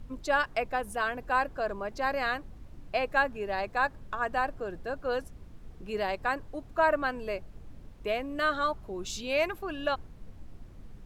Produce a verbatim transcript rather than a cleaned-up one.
आमच्या एका जाणकार कर्मचाऱ्यान एका गिरायकाक आदार करतकच गिरायकान उपकार मानले तेन्ना हांव खोशयेन फुल्लों.